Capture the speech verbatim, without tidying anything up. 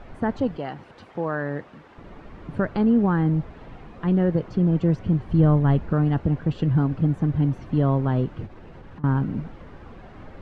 such a gift for for anyone. I know that teenagers can feel like growing up in a Christian home can sometimes feel like um,